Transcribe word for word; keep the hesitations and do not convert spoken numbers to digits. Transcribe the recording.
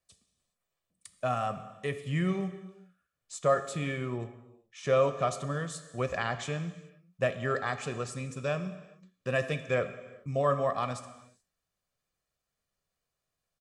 Um, if you start to show customers with action that you're actually listening to them, then I think that more and more honest